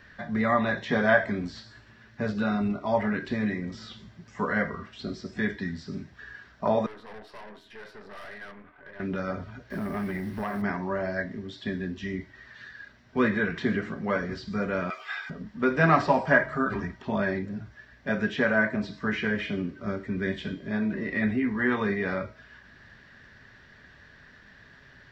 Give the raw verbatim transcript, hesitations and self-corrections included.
Beyond that, Chet Atkins has done alternate tunings forever, since the fifties, and all those old songs, Just As I Am, and, uh, and I mean, Black Mountain Rag, it was tuned in G. Well, he did it two different ways, but uh, but then I saw Pat Kirtley playing at the Chet Atkins Appreciation uh, Convention, and and he really uh,